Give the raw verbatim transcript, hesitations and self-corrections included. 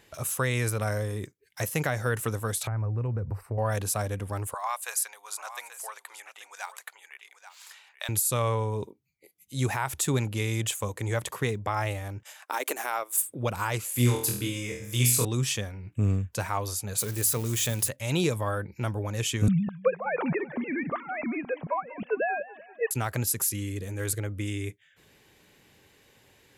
a phrase that I I think I heard for the first time a little bit before I decided to run for office, and it was nothing for the community without the community. And so you have to engage folk and you have to create buy-in. I can have what I feel to be the solution mm. to houselessness or the solution to any of our number one issues. But if I don't get a community behind me that's bought into that, it's not going to succeed, and there's going to be